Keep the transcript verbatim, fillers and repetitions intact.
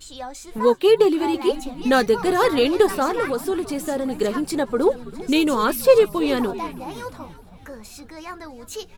ఒకే డెలివరీకి నా దగ్గర రెండు సార్లు వసూలు చేశారని గ్రహించినప్పుడు నేను ఆశ్చర్యపోయాను.